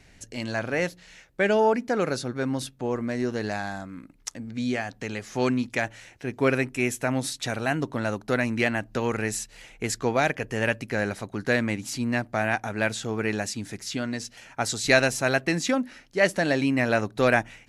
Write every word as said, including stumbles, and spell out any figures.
en la red, pero ahorita lo resolvemos por medio de la vía telefónica. Recuerden que estamos charlando con la doctora Indiana Torres Escobar, catedrática de la Facultad de Medicina, para hablar sobre las infecciones asociadas a la tensión. Ya está en la línea la doctora